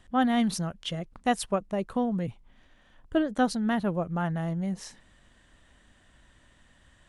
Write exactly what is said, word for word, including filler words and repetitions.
My name's not Jack, that's what they call me. But it doesn't matter what my name is.